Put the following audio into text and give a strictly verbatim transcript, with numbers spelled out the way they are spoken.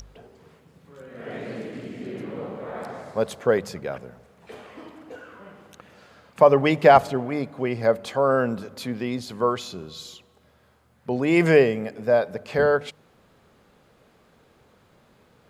Let's pray together. Father, week after week we have turned to these verses, believing that the character